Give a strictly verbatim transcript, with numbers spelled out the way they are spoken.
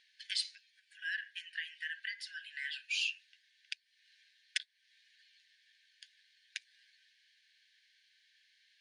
És poc popular entre intèrprets balinesos.